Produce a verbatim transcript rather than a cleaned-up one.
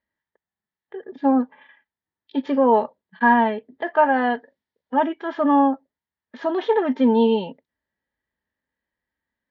うそう、いちごはい。だから、割とその、その日のうちに